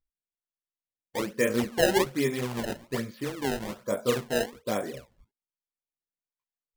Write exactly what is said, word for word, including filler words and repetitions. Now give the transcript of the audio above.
El territorio tiene una extensión de unas catorce hectáreas.